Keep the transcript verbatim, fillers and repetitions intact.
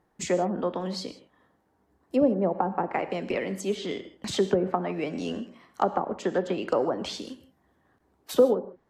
学到很多东西，因为你没有办法改变别人，即使是对方的原因而导致的这一个问题。所以我